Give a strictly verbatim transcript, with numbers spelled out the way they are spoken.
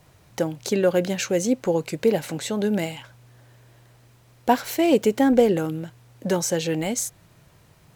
donc il l'aurait bien choisi pour occuper la fonction de maire. Parfait était un bel homme. Dans sa jeunesse,